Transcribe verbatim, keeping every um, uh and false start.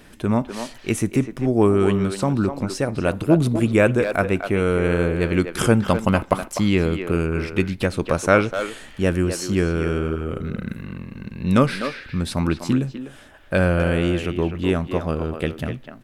justement. Et c'était pour, euh, il me semble, le concert de la Drugs Brigade, avec, euh, il y avait le Crunt en première partie, euh, que je dédicace au passage. Il y avait aussi euh, Noche, me semble-t-il. Euh, et je dois oublier encore euh, quelqu'un.